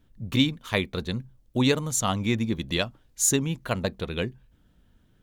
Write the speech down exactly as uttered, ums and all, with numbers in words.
green hydrogen, ഉയർന്ന സാങ്കേതികവിദ്യ, semi കണ്ടക്ടറുകൾ